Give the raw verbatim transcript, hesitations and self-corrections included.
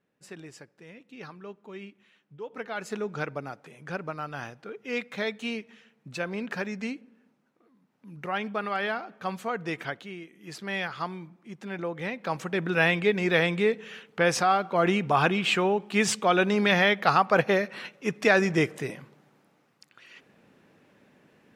से ले सकते हैं कि हम लोग कोई दो प्रकार से लोग घर बनाते हैं. घर बनाना है तो एक है कि जमीन खरीदी, ड्राइंग बनवाया, कंफर्ट देखा कि इसमें हम इतने लोग हैं, कंफर्टेबल रहेंगे नहीं रहेंगे, पैसा कौड़ी, बाहरी शो, किस कॉलोनी में है, कहाँ पर है, इत्यादि देखते हैं.